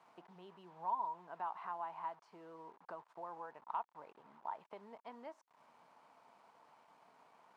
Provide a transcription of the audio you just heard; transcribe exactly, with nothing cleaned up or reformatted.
like maybe wrong about how I had to go forward and operating in life. And and this